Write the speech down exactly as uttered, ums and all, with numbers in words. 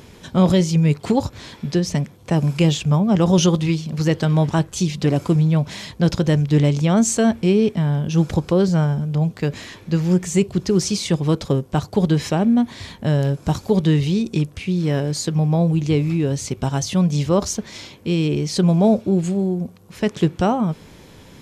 Un résumé court de cet engagement. Alors aujourd'hui, vous êtes un membre actif de la communion Notre-Dame de l'Alliance et euh, je vous propose euh, donc de vous écouter aussi sur votre parcours de femme, euh, parcours de vie et puis euh, ce moment où il y a eu euh, séparation, divorce et ce moment où vous faites le pas